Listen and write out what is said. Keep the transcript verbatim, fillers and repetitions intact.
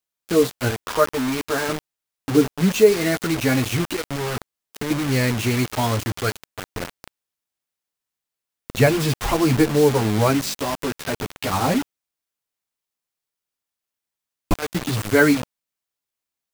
It was an incredible meet for him. With Yuchie and Anthony Jennings, you get more Stephen Yang, Jamie Collins replacement. Jennings is probably a bit more of a run-stopper type of guy. I think he's very